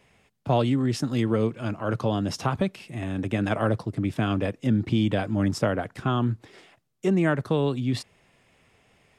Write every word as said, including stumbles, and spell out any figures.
Paul, you recently wrote an article on this topic. And again, that article can be found at m p dot morningstar dot com. In the article, you